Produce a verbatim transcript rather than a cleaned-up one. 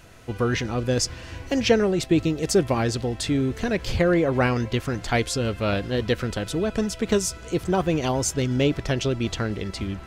version of this, and generally speaking it's advisable to kind of carry around different types of uh, different types of weapons, because if nothing else they may potentially be turned into